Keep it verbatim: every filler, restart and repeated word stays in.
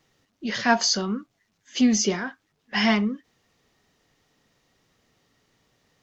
uchafswm, ffiwsia, mhen.